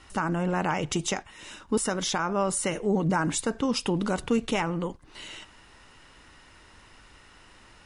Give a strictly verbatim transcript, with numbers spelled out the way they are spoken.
Stanojla Rajčića. Usavršavao se u Darmstadtu, Stuttgartu i Kelnu.